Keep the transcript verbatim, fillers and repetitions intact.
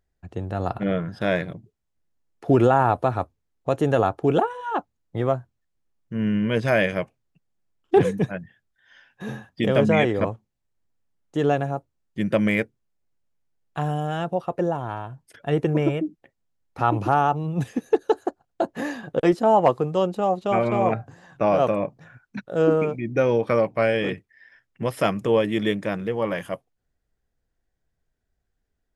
จินตลาอ่าใช่ครับพูนลาบป่ะครับเพราะจินตลาพูนลาบงี้ป่ะอืมไม่ใช่ครับยังไม่ใช่จินตยังไม่ใช่อีกเหรอเมตรครับจินอะไรนะครับจินตเมตรอ่าเพราะเขาเป็นหลาอันนี้เป็นเมตรพามพาม เอ้ยชอบอ่ะคุณต้นชอบชอเอาบชอบมามาต่อแบบต่อ เออ ดินโดคำต่อไปมดสามตัวยืนเรียงกันเรียกว่าอะไรครับ